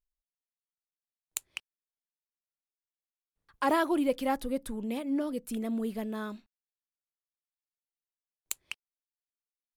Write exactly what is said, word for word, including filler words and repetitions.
Aragũrire kĩratũ gĩtune no gĩtina mũigana.